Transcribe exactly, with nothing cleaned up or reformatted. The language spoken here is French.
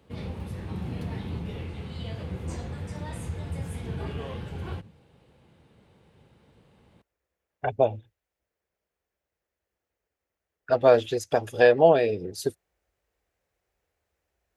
Ah bah, ah bah, j'espère vraiment et ce